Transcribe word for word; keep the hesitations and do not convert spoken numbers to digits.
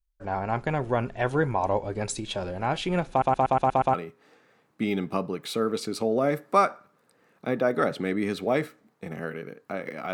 now, and I'm going to run every model against each other. And I'm actually going to find, find, find, find, find. Being in public service his whole life, but I digress. Maybe his wife inherited it. I, I